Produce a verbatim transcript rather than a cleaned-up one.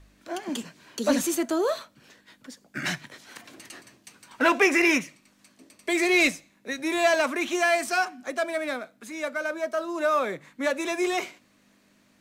¿Que, que ya hiciste todo? Pues... ¡Aló, Pixeris! ¡Pixeris! Dile a la frígida esa. Ahí está, mira, mira. Sí, acá la vida está dura, oye. Mira, dile, dile.